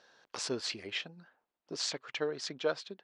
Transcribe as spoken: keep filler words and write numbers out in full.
association, the secretary suggested.